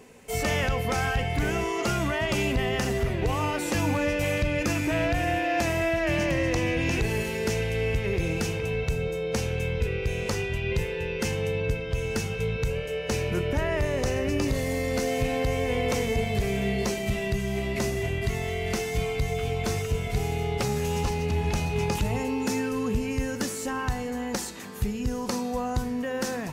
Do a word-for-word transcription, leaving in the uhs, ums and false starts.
Feel the wonder